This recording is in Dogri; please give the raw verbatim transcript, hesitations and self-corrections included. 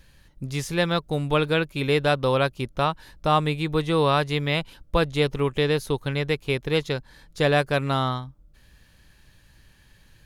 जिसलै में कुंभलगढ़ किले दा दौरा कीता तां मिगी बझोआ जे में भज्जे-त्रुट्टे दे सुखनें दे खेतरै च चलै करना आं।